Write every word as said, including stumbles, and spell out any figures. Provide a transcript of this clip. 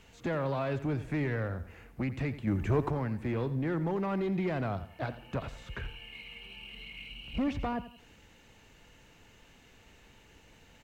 Sterilized with fear, we take you to a cornfield near Monon, Indiana at dusk. Here, Spot.